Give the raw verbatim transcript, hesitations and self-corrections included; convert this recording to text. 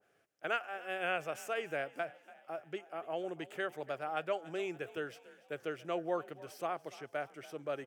And, I, and as I say that, that I, be, I want to be careful about that. I don't mean that there's that there's no work of discipleship after somebody